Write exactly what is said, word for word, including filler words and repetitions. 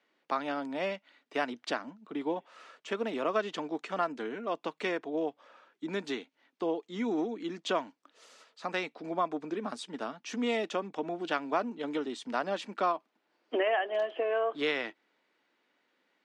방향에 대한 입장, 그리고 최근에 여러 가지 전국 현안들 어떻게 보고 있는지, 또 이후 일정 상당히 궁금한 부분들이 많습니다. 추미애 전 법무부 장관 연결돼 있습니다. 안녕하십니까? 네, 안녕하세요. 예.